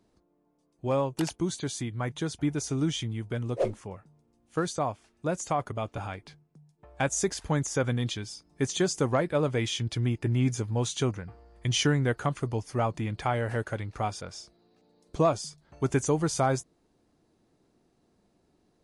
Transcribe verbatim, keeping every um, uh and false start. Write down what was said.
Well, this booster seat might just be the solution you've been looking for. First off, let's talk about the height. At six point seven inches, it's just the right elevation to meet the needs of most children, ensuring they're comfortable throughout the entire haircutting process. Plus, with its oversized